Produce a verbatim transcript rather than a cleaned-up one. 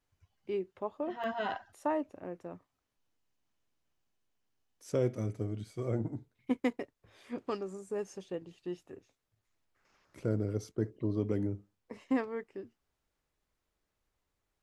Epoche? Haha. Zeitalter. Zeitalter, würde ich sagen. Und das ist selbstverständlich richtig. Kleiner respektloser Bengel. Ja, wirklich.